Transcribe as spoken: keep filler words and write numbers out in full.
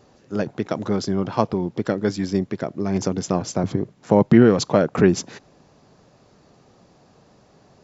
like pick up girls, you know, how to pick up girls using pick up lines, all this kind of stuff. It- For a period, it was quite a craze.